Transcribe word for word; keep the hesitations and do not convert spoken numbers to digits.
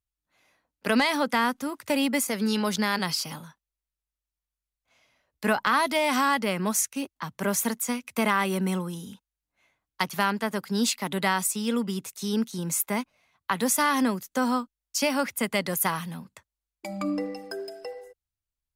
Pro mého tátu, který by se v ní možná našel. Pro A D H D mozky a pro srdce, která je milují. Ať vám tato knížka dodá sílu být tím, kým jste a dosáhnout toho, čeho chcete dosáhnout.